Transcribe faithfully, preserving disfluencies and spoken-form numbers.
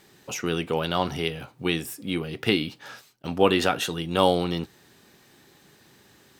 what's really going on here with U A P and what is actually known in